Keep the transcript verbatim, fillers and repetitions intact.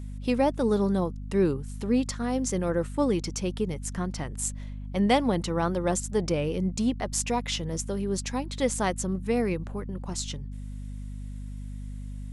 He read the little note through three times in order fully to take in its contents, and then went around the rest of the day in deep abstraction as though he was trying to decide some very important question.